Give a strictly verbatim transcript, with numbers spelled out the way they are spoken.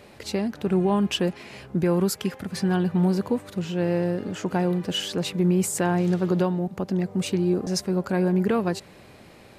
który łączy białoruskich profesjonalnych muzyków, którzy szukają też dla siebie miejsca i nowego domu po tym, jak musieli ze swojego kraju emigrować.